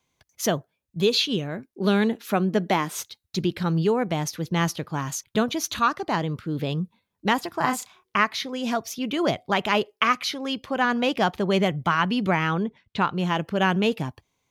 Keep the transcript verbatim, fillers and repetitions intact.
So this year, learn from the best to become your best with Masterclass. Don't just talk about improving. Masterclass actually helps you do it. Like I actually put on makeup the way that Bobbi Brown taught me how to put on makeup.